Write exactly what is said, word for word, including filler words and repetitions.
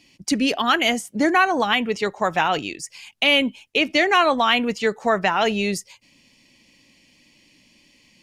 to be honest, they're not aligned with your core values. And if they're not aligned with your core values,